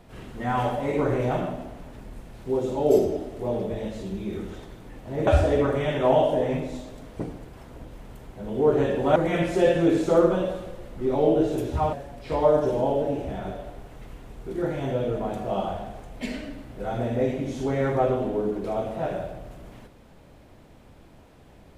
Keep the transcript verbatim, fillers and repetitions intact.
Now Abraham was old, well advanced in years. And he blessed Abraham in all things. And the Lord had blessed. Abraham said to his servant, the oldest of his house, charge of all that he had, put your hand under my thigh, that I may make you swear by the Lord, the God of heaven,